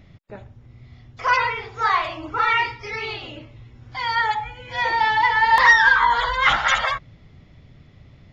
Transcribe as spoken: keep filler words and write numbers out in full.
Go. Carpet sliding, part three.